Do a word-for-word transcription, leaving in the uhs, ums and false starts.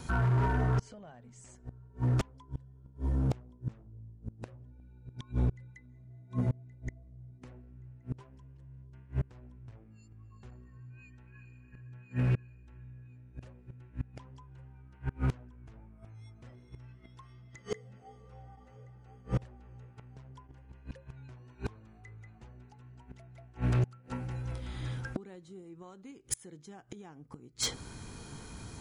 solares, uređuje i vodi Srđa Janković.